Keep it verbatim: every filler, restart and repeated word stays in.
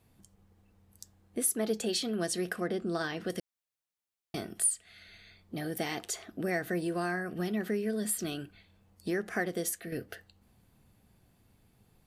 This meditation was recorded live with audience. Know that wherever you are, whenever you're listening, you're part of this group.